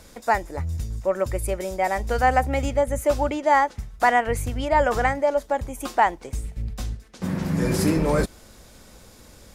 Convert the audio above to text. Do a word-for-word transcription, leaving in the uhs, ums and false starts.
Tlalnepantla, por lo que se brindarán todas las medidas de seguridad para recibir a lo grande a los participantes. En sí no es